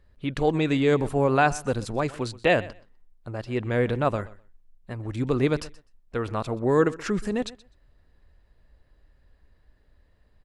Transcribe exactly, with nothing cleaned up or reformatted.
He'd told me the year before last that his wife was dead, and that he had married another. And would you believe it? There was not a word of truth in it.